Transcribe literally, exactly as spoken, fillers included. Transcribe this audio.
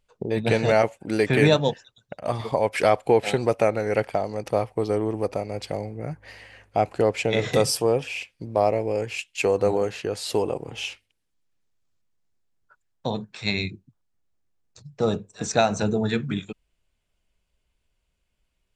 लेकिन मैं आप फिर भी लेकिन आप ऑप्शन दीजिए। ऑप्शन आपको हाँ। ऑप्शन बताना मेरा काम है, तो आपको ज़रूर बताना चाहूँगा। आपके ऑप्शन है दस वर्ष, बारह वर्ष, चौदह हाँ। वर्ष या सोलह वर्ष। ओके, तो इसका आंसर तो मुझे बिल्कुल